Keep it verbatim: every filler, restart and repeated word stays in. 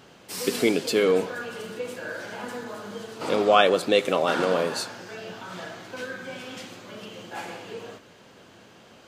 between the two and why it was making all that noise.